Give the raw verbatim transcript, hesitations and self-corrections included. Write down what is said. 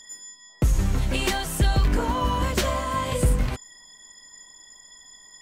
You're so gorgeous.